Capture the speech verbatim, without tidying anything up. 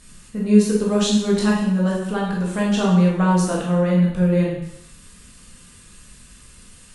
The news that the Russians were attacking the left flank of the French army aroused that horror in Napoleon.